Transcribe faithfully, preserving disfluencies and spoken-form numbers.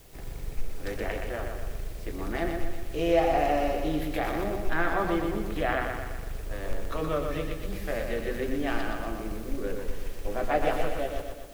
C'est moi-même. Et euh, Yves Carmont a un rendez-vous qui a euh, comme objectif de devenir un rendez-vous, euh, on ne va pas dire peut-être